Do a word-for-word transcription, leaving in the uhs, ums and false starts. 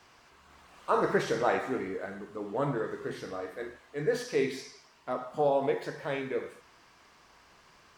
on the Christian life, really, and the wonder of the Christian life. And in this case, uh, Paul makes a kind of